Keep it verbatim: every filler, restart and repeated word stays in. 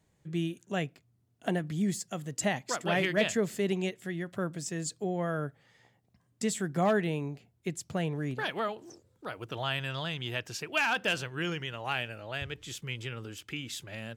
be like an abuse of the text, right? right? Well, retrofitting it for your purposes or disregarding its plain reading. Right. Well, right. With the lion and the lamb, you have to say, well, it doesn't really mean a lion and a lamb. It just means, you know, there's peace, man.